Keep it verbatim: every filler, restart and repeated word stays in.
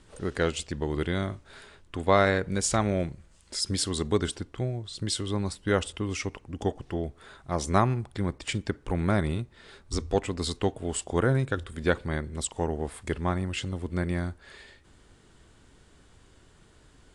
да кажа, че ти благодаря. Това е не само смисъл за бъдещето, смисъл за настоящето, защото доколкото аз знам, климатичните промени започват да са толкова ускорени, както видяхме наскоро в Германия имаше наводнения.